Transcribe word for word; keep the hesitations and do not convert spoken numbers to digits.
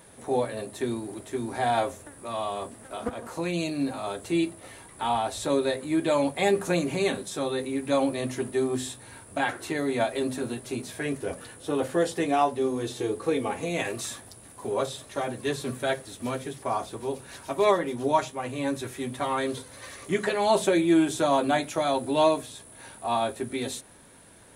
important to to have uh, a clean uh, teat uh, so that you don't, and clean hands, so that you don't introduce bacteria into the teat sphincter. So the first thing I'll do is to clean my hands, of course, try to disinfect as much as possible. I've already washed my hands a few times. You can also use uh, nitrile gloves uh, to be a